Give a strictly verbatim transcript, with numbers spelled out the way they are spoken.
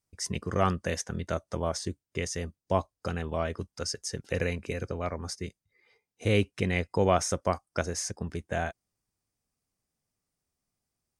niin kuin ranteesta mitattavaa sykkeeseen pakkanen vaikuttaisi, että se verenkierto varmasti heikkenee kovassa pakkasessa, kun pitää